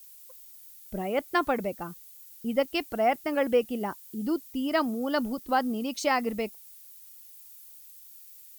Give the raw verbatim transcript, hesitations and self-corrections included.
ಪ್ರಯತ್ನ ಪಡ್ಬೇಕಾ? ಇದಕ್ಕೆ ಪ್ರಯತ್ನಗಳ್ ಬೇಕಿಲ್ಲ, ಇದು ತೀರಾ ಮೂಲಭೂತ್ವಾದ್ ನಿರೀಕ್ಷೆ ಆಗಿರ್ಬೇಕು.